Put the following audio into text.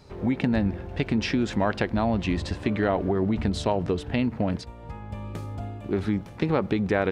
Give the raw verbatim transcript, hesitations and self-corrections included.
We can then pick and choose from our technologies to figure out where we can solve those pain points. If we think about big data,